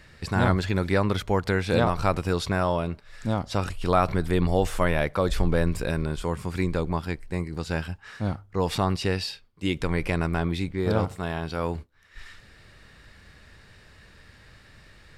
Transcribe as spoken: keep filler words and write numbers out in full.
is naar ja. misschien ook die andere sporters. En ja. dan gaat het heel snel. En ja. zag ik je laat met Wim Hof, waar jij coach van bent. En een soort van vriend ook, mag ik denk ik wel zeggen. Ja. Rolf Sanchez, die ik dan weer ken uit mijn muziekwereld. Ja. Nou ja, en zo.